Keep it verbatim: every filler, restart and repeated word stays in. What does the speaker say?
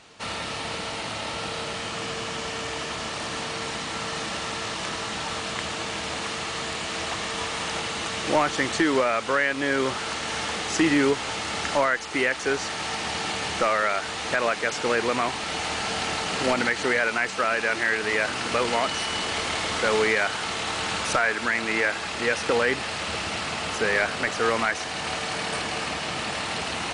Launching two uh, brand new Sea-Doo R X P X's. It's our uh, Cadillac Escalade limo. Wanted to make sure we had a nice ride down here to the, uh, the boat launch, so we uh, decided to bring the uh, the Escalade. So uh, makes a real nice